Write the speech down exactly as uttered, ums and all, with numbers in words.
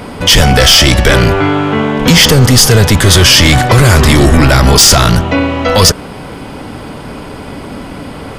Csendességben. Isten tiszteleti közösség a rádió hullámhosszán. Az